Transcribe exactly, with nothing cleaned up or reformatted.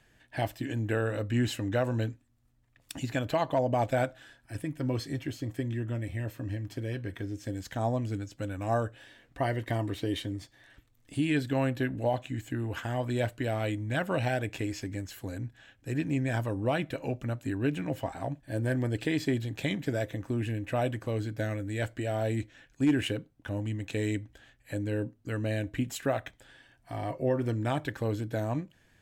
have to endure abuse from government. He's going to talk all about that. I think the most interesting thing you're going to hear from him today, because it's in his columns and it's been in our private conversations, he is going to walk you through how the F B I never had a case against Flynn. They didn't even have a right to open up the original file. And then when the case agent came to that conclusion and tried to close it down, and the F B I leadership, Comey, McCabe, and their, their man Pete Strzok, uh, ordered them not to close it down,